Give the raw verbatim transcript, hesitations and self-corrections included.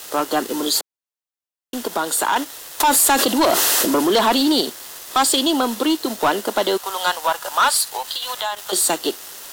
program imunisasi kebangsaan fasa kedua yang bermula hari ini. Fasa ini memberi tumpuan kepada golongan warga emas, O K U dan pesakit.